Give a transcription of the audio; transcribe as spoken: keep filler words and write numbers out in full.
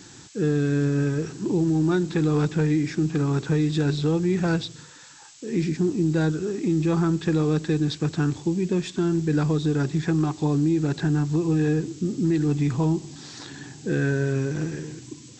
عموما تلاوت‌های ایشون تلاوت‌های جذابی هست. ایشون این در اینجا هم تلاوت نسبتاً خوبی داشتن به لحاظ ردیف مقامی و تنوع ملودی ها